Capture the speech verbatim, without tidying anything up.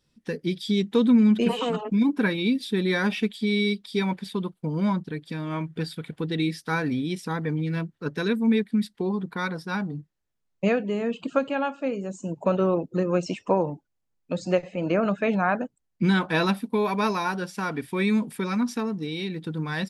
E que todo mundo que fala Uhum. contra isso, ele acha que, que é uma pessoa do contra, que é uma pessoa que poderia estar ali, sabe? A menina até levou meio que um esporro do cara, sabe? Meu Deus, o que foi que ela fez, assim, quando levou esse esporro? Não se defendeu, não fez nada? Não, ela ficou abalada, sabe? Foi, um, foi lá na sala dele e tudo mais.